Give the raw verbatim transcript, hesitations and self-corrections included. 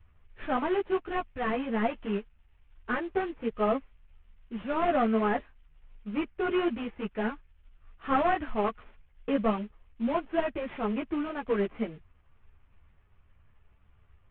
সমালোচকরা প্রায় রায়কে Anton Chekhov, জ Renoir, Vittorio D seeker, Howard Hawks এবং মোৎসার্টের সঙ্গে তুলনা করেছেন।